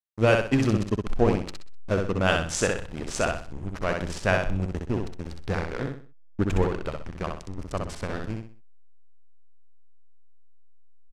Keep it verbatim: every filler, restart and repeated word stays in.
That isn't the point, as the man said to the assassin who tried to stab him with the hilt of his dagger, retorted Doctor Johnson with some asperity.